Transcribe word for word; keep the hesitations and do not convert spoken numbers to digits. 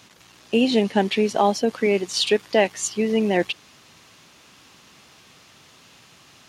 Asian countries also created stripped decks using their